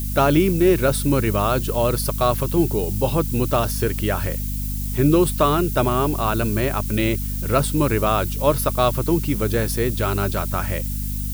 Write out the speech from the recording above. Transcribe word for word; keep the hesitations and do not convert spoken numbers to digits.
तालीम ने रस्म व रिवाज और सक़ाफ़तों को बहुत मुतासिर किया है। हिंदुस्तान तमाम आलम में अपने रस्म व रिवाज और सक़ाफ़तों की वजह से जाना जाता है।